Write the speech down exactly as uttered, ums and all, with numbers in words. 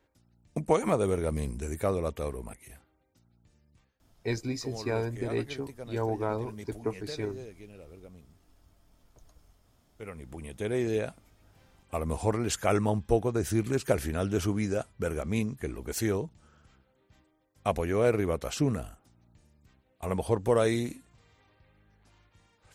Un poema de Bergamín dedicado a la tauromaquia. Es licenciado en Derecho y abogado de profesión. De quién era Bergamín. Pero ni puñetera idea. A lo mejor les calma un poco decirles que al final de su vida, Bergamín, que enloqueció, apoyó a Herri Batasuna. A lo mejor por ahí